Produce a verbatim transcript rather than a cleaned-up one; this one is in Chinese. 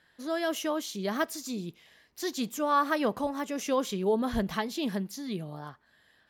说要休息啊，他自己自己抓，他有空他就休息，我们很弹性很自由啦。